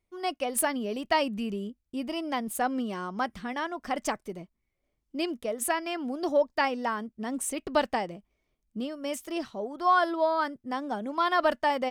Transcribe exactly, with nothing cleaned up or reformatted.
ಸುಮ್ನೆ ಕೆಲ್ಸನ್ ಎಳೀತಾ ಇದ್ದೀರಿ, ಇದ್ರಿಂದ್ ನನ್ ಸಮಯ ಮತ್ ಹಣನೂ ಖರ್ಚ್ ಆಗ್ತಿದೆ. ನಿಮ್ ಕೆಲ್ಸನೇ ಮುಂದ್ ಹೋಗ್ತಾ ಇಲ್ಲ ಅಂತ ನಂಗ್ ಸಿಟ್ ಬರ್ತಾ ಇದೆ. ನೀವ್ ಮೇಸ್ತ್ರಿ ಹೌದೋ ಅಲ್ವೋ ಅಂತ ನಂಗ್ ಅನುಮಾನ ಬರ್ತಾ ಇದೆ.